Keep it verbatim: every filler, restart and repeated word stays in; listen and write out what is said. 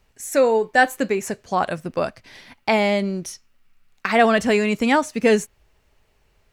So that's the basic plot of the book. And I don't want to tell you anything else because